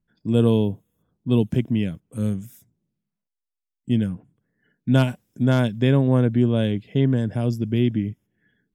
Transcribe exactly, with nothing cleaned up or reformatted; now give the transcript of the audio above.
little little pick me up of, you know, not not they don't want to be like, hey man, how's the baby?